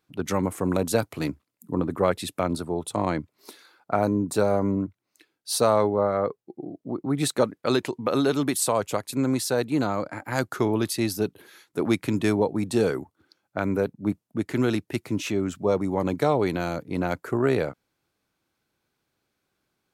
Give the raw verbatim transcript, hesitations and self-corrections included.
the drummer from Led Zeppelin, one of the greatest bands of all time. And um, so uh, we just got a little a little bit sidetracked, and then we said, you know, how cool it is that that we can do what we do, and that we, we can really pick and choose where we want to go in our in our career.